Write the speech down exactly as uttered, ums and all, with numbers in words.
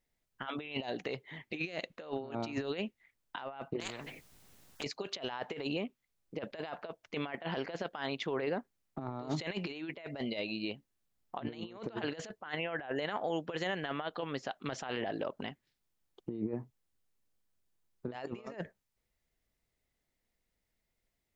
हम भी नहीं डालते, ठीक है? तो वो चीज़ हाँ, हो गई। अब ठीक है। आपने इसको चलाते रहिए, जब तक आपका टमाटर हल्का-सा पानी छोड़ेगा, तो हाँ, उससे ना ग्रेवी टाइप बन जाएगी ये। और नहीं बिल्कुल हो तो सही। हल्का-सा पानी और डाल देना, और ऊपर से ना नमक और मिसा मसाले डाल लो अपने। ठीक है, फिर डाल इसके दिए बाद? सर?